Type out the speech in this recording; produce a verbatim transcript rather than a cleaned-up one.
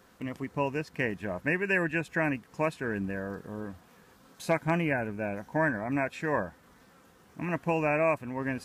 And if we pull this cage off, maybe they were just trying to cluster in there or suck honey out of that a corner. I'm not sure. I'm going to pull that off and we're going to